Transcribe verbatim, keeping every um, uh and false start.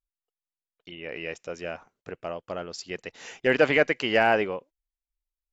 y, y ya estás ya preparado para lo siguiente. Y ahorita fíjate que ya digo,